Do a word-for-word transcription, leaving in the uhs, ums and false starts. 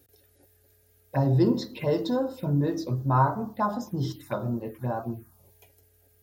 Bei Wind, Kälte von Milz und Magen darf es nicht verwendet werden.